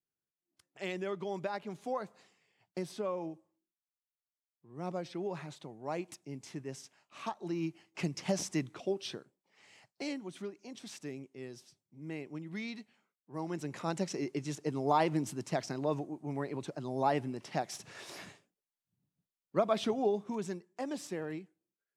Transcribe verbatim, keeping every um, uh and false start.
And they were going back and forth. And so Rabbi Shaul has to write into this hotly contested culture. And what's really interesting is, man, when you read Romans in context, it, it just enlivens the text. And I love when we're able to enliven the text. Rabbi Shaul, who is an emissary